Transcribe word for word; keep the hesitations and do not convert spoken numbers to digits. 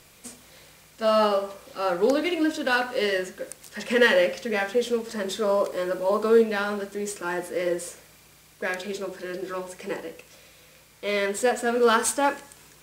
The uh, roller getting lifted up is kinetic to gravitational potential, and the ball going down the three slides is gravitational potential to kinetic. And step seven, the last step,